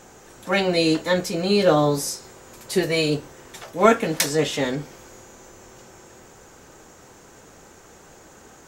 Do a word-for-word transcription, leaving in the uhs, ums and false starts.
bring the empty needles to the working position.